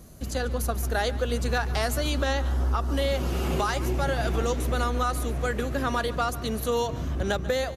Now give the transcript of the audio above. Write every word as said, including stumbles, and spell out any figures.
इस चैनल को सब्सक्राइब कर लीजिएगा। ऐसे ही मैं अपने बाइक्स पर व्लॉग्स बनाऊंगा। सुपर ड्यूक है हमारे पास तीन सौ नब्बे।